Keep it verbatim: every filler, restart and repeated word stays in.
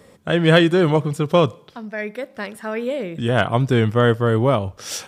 Amy, how you doing? Welcome to the pod. I'm very good, thanks. How are you? Yeah, I'm doing very, very well.